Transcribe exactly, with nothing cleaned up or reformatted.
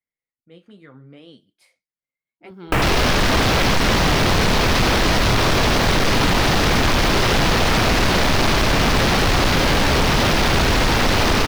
Make me your mate. And mm-hmm.